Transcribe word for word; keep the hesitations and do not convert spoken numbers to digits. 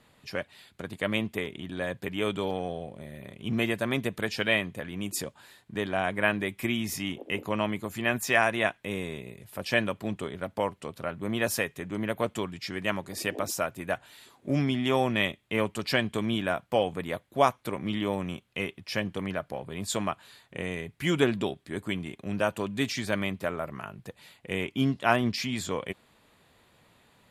cioè praticamente il periodo eh, immediatamente precedente all'inizio della grande crisi economico-finanziaria, e facendo appunto il rapporto tra il duemilasette e il duemilaquattordici vediamo che si è passati da un milione e ottocentomila poveri a quattro milioni e centomila poveri, insomma eh, più del doppio, e quindi un dato decisamente allarmante. Eh, in, ha inciso